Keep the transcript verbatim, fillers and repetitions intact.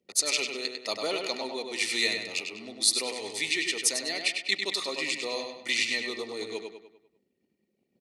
Chcę, żeby tabelka mogła być wyjęta, żebym mógł zdrowo widzieć, oceniać i podchodzić do bliźniego, do mojego